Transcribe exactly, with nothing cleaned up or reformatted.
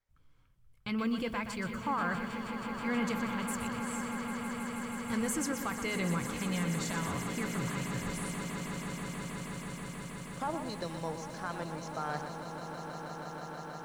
And when you get back to your car, you're in a different headspace. And this is reflected in what Kenya and Michelle hear from hikers. Probably the most common response